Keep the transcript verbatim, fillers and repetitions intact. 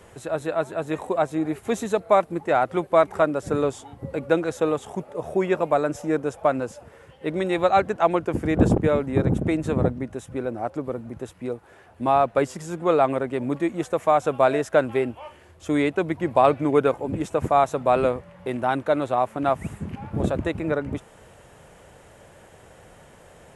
As as as as die as die fisiese part met die hardlooppart gaan, dan sal ons ek dink is sal ons goed 'n goeie gebalanseerde span is. Ek meen jy wil altyd almal tevrede speel deur expensive rugby te speel en hardloop rugby te speel, maar basies is ook belangrik, jy moet jou eerste fase balle kan wen. So jy het 'n bietjie balk nodig om eerste fase balle en dan kan ons af vanaf ons attacking rugby